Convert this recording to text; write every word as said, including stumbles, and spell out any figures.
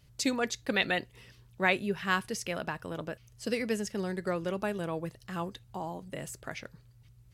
too much commitment, right? You have to scale it back a little bit so that your business can learn to grow little by little without all this pressure.